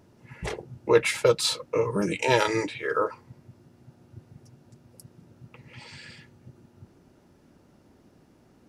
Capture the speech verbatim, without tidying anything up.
which fits over the end here.